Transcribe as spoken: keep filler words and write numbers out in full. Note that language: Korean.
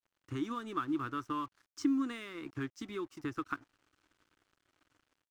대의원이 많이 받아서 친문의 결집이 혹시 돼서 가,